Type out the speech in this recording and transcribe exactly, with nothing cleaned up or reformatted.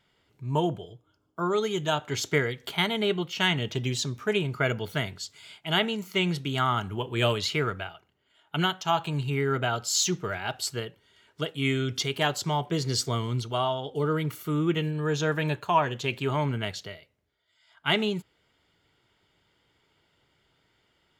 Mobile, early adopter spirit can enable China to do some pretty incredible things, and I mean things beyond what we always hear about. I'm not talking here about super apps that let you take out small business loans while ordering food and reserving a car to take you home the next day. I mean